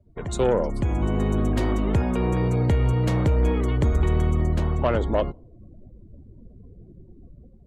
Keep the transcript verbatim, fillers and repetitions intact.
Torov. My name's Mark.